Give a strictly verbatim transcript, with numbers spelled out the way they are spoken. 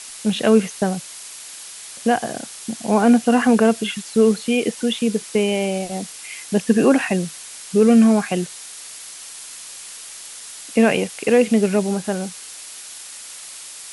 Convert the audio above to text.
مش أوي في السمك. لأ، وأنا صراحة ما جربتش السوشي السوشي بس بس بيقولوا حلو، بيقولوا ان هو حلو. ايه رأيك ايه رأيك نجربه مثلا؟